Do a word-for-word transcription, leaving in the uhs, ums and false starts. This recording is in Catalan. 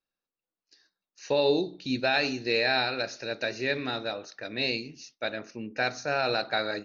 Fou qui va idear l'estratagema dels camells per enfrontar-se a la cagalló.